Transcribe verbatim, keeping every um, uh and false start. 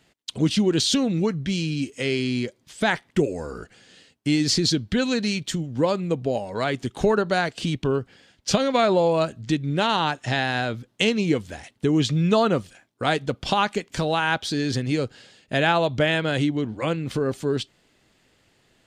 which you would assume would be a factor, is his ability to run the ball, right? The quarterback keeper, Tagovailoa, did not have any of that. There was none of that, right? The pocket collapses, and he'll at Alabama, he would run for a first